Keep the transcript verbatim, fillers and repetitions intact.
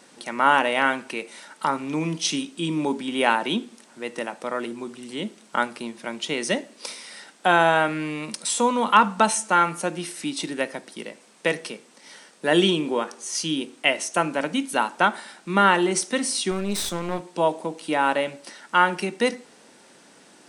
chiamare anche annunci immobiliari, avete la parola immobilier anche in francese, um, sono abbastanza difficili da capire. Perché? La lingua sì è standardizzata, ma le espressioni sono poco chiare, anche perché